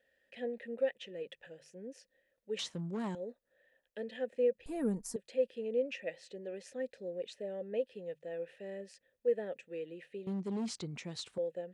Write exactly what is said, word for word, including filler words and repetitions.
can congratulate persons, wish them well, and have the appearance of taking an interest in the recital which they are making of their affairs without really feeling the least interest for them.